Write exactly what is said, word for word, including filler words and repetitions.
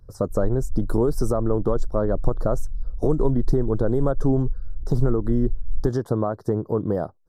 Das Verzeichnis, die größte Sammlung deutschsprachiger Podcasts rund um die Themen Unternehmertum, Technologie, Digital Marketing und mehr.